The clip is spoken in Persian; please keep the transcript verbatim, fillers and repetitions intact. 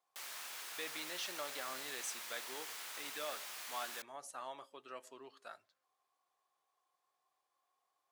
به بینش ناگهانی رسید و گفت ای داد، معلم‌ها سهام خود را فروختند.